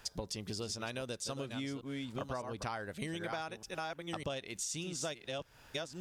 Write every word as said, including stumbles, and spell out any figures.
basketball team, because listen, I know that some of you are probably tired of hearing about it, but it seems like they'll